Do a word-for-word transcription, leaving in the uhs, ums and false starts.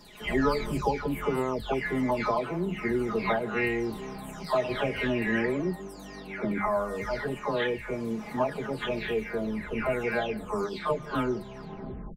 Relay consultant for fourteen one thousand, Breeze Advisory, Fire Protection Engineering, and our hazard correlation, market differentiation, competitive edge for customers,